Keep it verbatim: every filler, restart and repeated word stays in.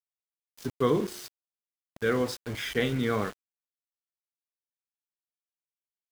Suppose there was a chain yard.